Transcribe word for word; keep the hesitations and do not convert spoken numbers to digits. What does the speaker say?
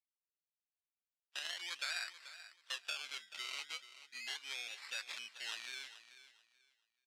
And we're back. Hope that was a good mid-roll section for you.